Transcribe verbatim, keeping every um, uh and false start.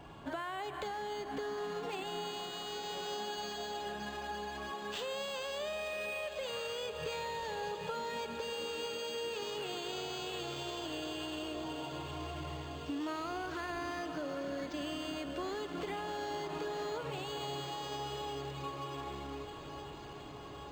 बाट तुम्हें हे विद्यापति महागौरी पुत्र तुम्हें।